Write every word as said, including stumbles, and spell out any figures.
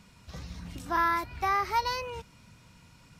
വാതാഹനൻ